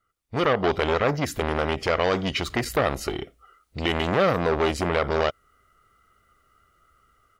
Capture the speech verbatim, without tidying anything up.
Мы работали радистами на метеорологической станции. Для меня новая Земля была